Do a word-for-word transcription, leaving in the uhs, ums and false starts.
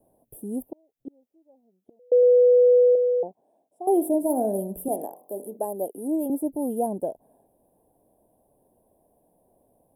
皮肤也是个很重要的。鲨鱼身上的鳞片啊，跟一般的鱼鳞是不一样的。